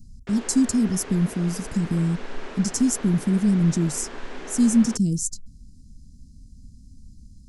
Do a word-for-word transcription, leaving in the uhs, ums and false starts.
Add two tablespoonfuls of caviar and a teaspoonful of lemon juice. Season to taste.